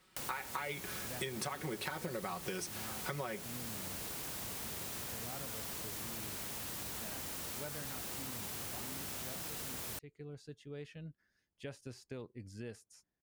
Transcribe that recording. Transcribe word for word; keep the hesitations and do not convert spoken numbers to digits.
I, I, in talking with Catherine about this, I'm like, a lot of us believe that whether or not humans find justice in a particular situation, justice still exists